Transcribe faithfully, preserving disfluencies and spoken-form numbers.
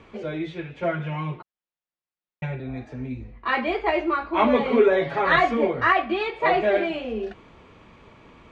So you should have charged your own handing it to me. I did taste my Kool-Aid. I'm a Kool-Aid connoisseur. I did, I did taste okay. it.